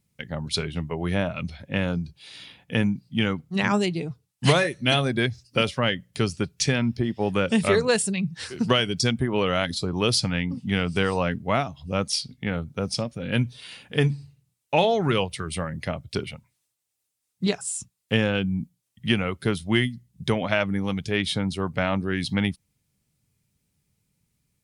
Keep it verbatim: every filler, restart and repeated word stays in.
that conversation, but we had. And, and, you know, now they do. Right. Now they do. That's right. Because the ten people that if you're are, listening, right. The ten people that are actually listening, you know, they're like, wow, that's, you know, that's something. And, and all realtors are in competition. Yes. And, you know, because we don't have any limitations or boundaries. Many